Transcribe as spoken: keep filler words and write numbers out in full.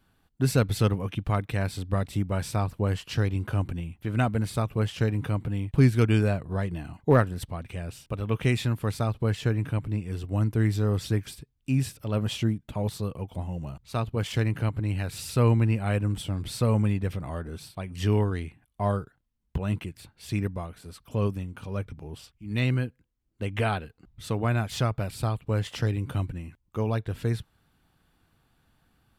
This episode of Okie Podcast is brought to you by Southwest Trading Company. If you've not been to Southwest Trading Company, please go do that right now or after this podcast. But the location for Southwest Trading Company is one three zero six East eleventh Street, Tulsa, Oklahoma. Southwest Trading Company has so many items from so many different artists, like jewelry, art, blankets, cedar boxes, clothing, collectibles. You name it, they got it. So why not shop at Southwest Trading Company? Go like the Facebook.